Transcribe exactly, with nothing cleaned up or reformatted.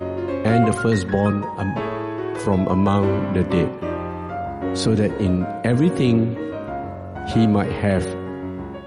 and the firstborn from among the dead, so that in everything he might have